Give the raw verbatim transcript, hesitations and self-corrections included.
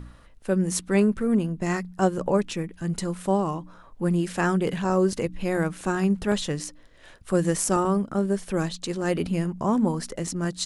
From the spring pruning back of the orchard until fall, when he found it housed a pair of fine thrushes, for the song of the thrush delighted him almost as much